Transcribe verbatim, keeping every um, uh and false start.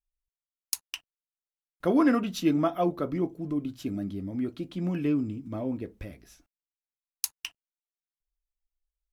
Kawuono en odiochieng' ma auka biro kudho odiochieng' mangima, omiyo kik imul lewni maonge pegs.